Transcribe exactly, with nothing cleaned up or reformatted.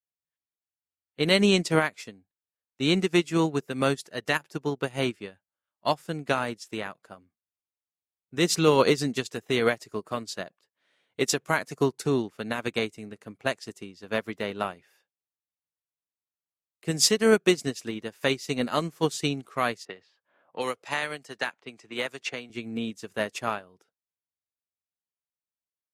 In any interaction, the individual with the most adaptable behavior often guides the outcome. This law isn't just a theoretical concept, it's a practical tool for navigating the complexities of everyday life. Consider a business leader facing an unforeseen crisis or a parent adapting to the ever-changing needs of their child.